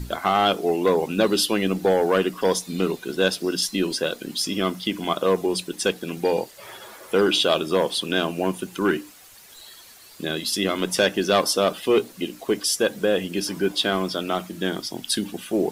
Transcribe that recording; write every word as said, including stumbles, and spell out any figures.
high or low. I'm never swinging the ball right across the middle because that's where the steals happen. You see how I'm keeping my elbows protecting the ball. Third shot is off, so now I'm one for three. Now you see how I'm attacking his outside foot, get a quick step back, he gets a good challenge, I knock it down, so I'm two for four.